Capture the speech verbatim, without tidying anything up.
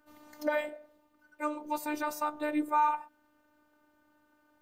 Bem, eu, você já sabe derivar.